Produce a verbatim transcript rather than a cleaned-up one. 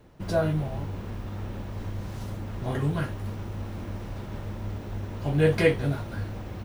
ใจหมอหมอรู้ไหมผมเรียนเก่งขนาดไหน